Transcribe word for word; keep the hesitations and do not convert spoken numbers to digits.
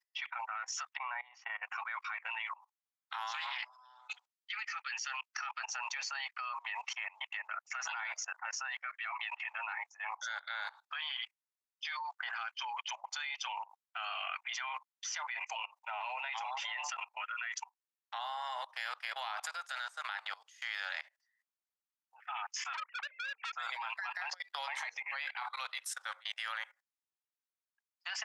去帮他设定那一些他们要拍的内容。啊、所以因为它本身它本身就是一个腼腆一点的，它是奶子，它是一个比较腼腆的奶子这样子，嗯嗯，所以就给他做走这一种呃比较校园风，然后那种体验生活的那一种。哦 ，OK OK， 哇，这个真的是蛮有趣的嘞。啊，是，所以你们大概会多久会 upload 一次的 video 嘞？就是